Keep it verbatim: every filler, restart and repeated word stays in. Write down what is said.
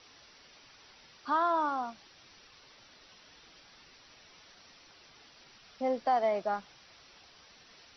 हाँ, हिलता रहेगा।